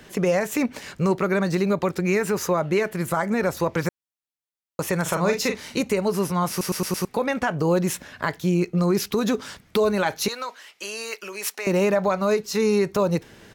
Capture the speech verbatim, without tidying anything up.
S B S, no programa de língua portuguesa. Eu sou a Beatriz Wagner, a sua apresentadora você nessa noite. noite e temos os nossos comentadores aqui no estúdio, Tony Latino e Luiz Pereira. Boa noite, Tony.